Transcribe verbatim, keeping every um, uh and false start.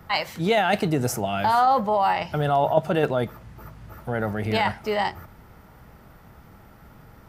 Live. Yeah, I could do this live. Oh boy. I mean, I'll, I'll put it like right over here. Yeah, do that.